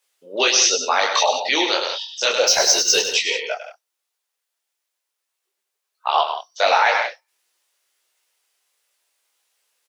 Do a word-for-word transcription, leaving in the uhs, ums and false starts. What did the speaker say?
With my computer， 这个才是正确的。好，再来。